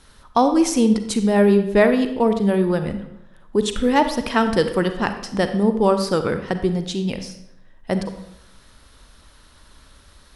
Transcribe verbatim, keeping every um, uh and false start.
always seemed to marry very ordinary women, which perhaps accounted for the fact that no Borlsover had been a genius, and